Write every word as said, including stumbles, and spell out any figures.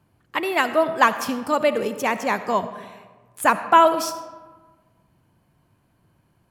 啊，你若讲六千块要落去食食果，十包